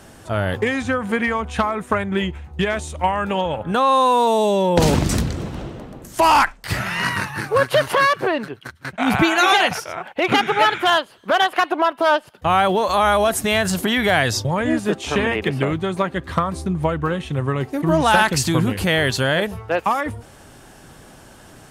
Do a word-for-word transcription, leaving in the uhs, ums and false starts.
All right. Is your video child friendly? Yes or no? No. Fuck. What just happened? He's being honest. He got the monetized. Vedas got the monetized. All right. Well, all right. What's the answer for you guys? Why is it shaking, dude? There's like a constant vibration every like three Relax, seconds. Relax, dude. Who cares, right? That's. I